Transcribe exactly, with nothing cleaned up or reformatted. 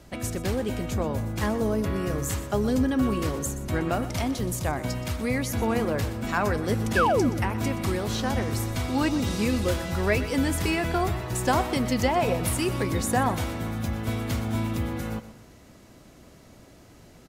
stability control, alloy wheels, aluminum wheels, remote engine start, rear spoiler, power liftgate, active grille shutters. Wouldn't you look great in this vehicle? Stop in today and see for yourself.